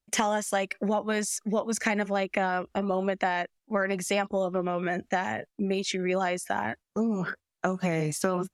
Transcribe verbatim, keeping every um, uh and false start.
tell us like what was what was kind of like a, a moment that, or an example of a moment that made you realize that? Ooh, okay. So